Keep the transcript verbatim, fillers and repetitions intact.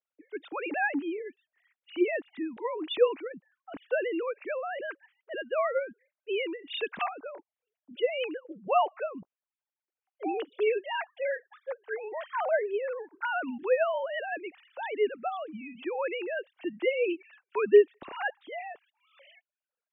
For twenty-nine years, she has two grown children, a son in North Carolina and a daughter in Chicago. Jane, welcome. Thank you, Doctor Sabrina. How are you? I'm well, and I'm excited about you joining us today for this podcast.